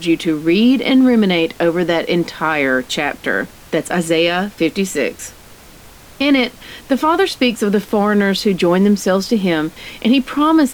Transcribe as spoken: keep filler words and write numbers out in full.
you to read and ruminate over that entire chapter. That's Isaiah fifty-six. In it, the Father speaks of the foreigners who join themselves to Him, and He promises